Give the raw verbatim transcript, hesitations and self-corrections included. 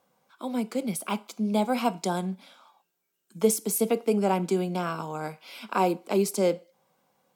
oh my goodness, I could never have done this specific thing that I'm doing now. Or I, I used to